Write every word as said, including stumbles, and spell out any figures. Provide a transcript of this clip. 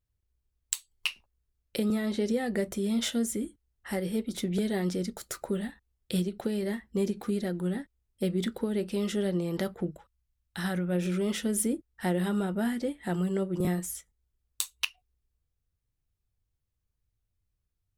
Enyanja eri ahagati y'enshozi hariho ebicu by'erangi erikutukura, erikwera n'erikwiragura ebirikworeka enjura neenda kugwa. Aha rubaju rw'enshozi hariho amabaare hamwe n'obunyaasi.